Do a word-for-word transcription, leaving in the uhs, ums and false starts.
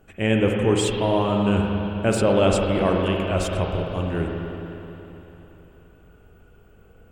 And of course on S L S we are link S couple under